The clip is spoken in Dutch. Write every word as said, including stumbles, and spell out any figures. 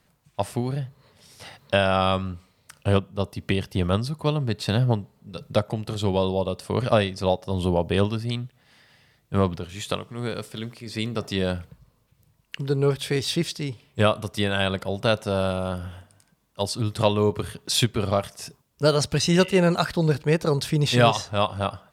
afvoeren. Um, ja, dat typeert die mens ook wel een beetje, hè? Want dat, dat komt er zo wel wat uit voor. Allee, je zal altijd dan zo wat beelden zien. En we hebben er juist dan ook nog een filmpje gezien dat die... Op de North Face vijftig. Ja, dat die eigenlijk altijd uh, als ultraloper super hard... Nou, dat is precies dat hij in een achthonderd meter aan het finishen ja, is. Ja, ja.